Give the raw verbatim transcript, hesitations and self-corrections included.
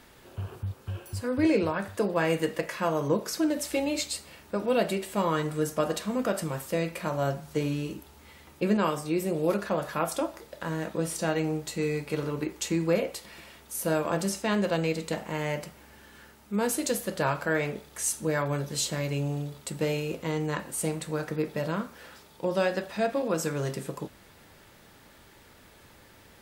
So I really liked the way that the colour looks when it's finished, but what I did find was by the time I got to my third colour, the even though I was using watercolour cardstock, uh, it was starting to get a little bit too wet. So I just found that I needed to add mostly just the darker inks where I wanted the shading to be, and that seemed to work a bit better. Although the purple was a really difficult